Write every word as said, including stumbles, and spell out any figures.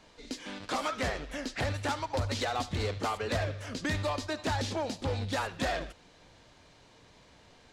Come again, anytime about the gal I pay problem. Big up the tight pum pum gal them.